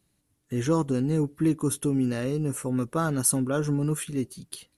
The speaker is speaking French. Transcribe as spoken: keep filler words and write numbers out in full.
Les genres de Neoplecostominae ne forment pas un assemblage monophylétique.